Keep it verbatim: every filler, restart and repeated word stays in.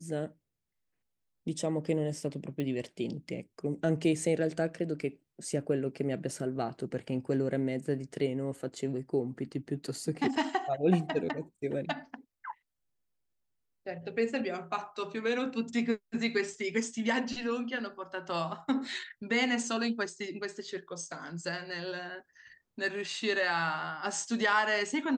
diciamo che non è stato proprio divertente, ecco. Anche se in realtà credo che sia quello che mi abbia salvato, perché in quell'ora e mezza di treno facevo i compiti piuttosto che favo le interrogazioni. Certo, penso abbiamo fatto più o meno tutti così questi, questi viaggi lunghi hanno portato bene solo in, questi, in queste circostanze, nel, nel riuscire a, a studiare. Sai quando